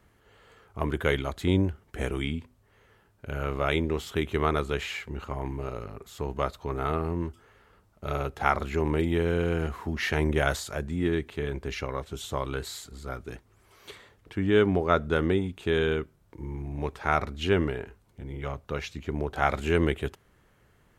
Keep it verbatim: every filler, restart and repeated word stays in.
آمریکای لاتین، پرویی، و این نسخه‌ای که من ازش میخوام صحبت کنم ترجمه هوشنگ اسعدیه که انتشارات ثالث زده. توی مقدمه‌ای که مترجمه، یعنی یادداشتی که مترجمه که